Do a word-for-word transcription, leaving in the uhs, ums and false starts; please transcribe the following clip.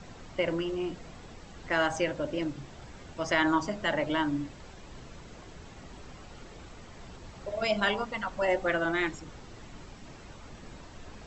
termine cada cierto tiempo. O sea, no se está arreglando. O es algo que no puede perdonarse.